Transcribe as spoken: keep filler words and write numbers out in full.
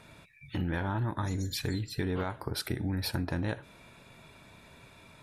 En verano hay un servicio de barcos que une Santander.